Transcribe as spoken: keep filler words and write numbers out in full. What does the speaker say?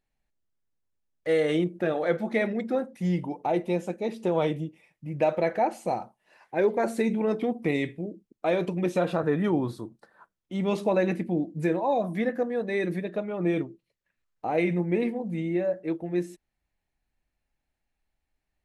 É, então, é porque é muito antigo. Aí tem essa questão aí de, de dar para caçar. Aí eu cacei durante um tempo, aí eu comecei a achar tedioso. E meus colegas, tipo, dizendo, ó, vira caminhoneiro, vira caminhoneiro. Aí no mesmo dia eu comecei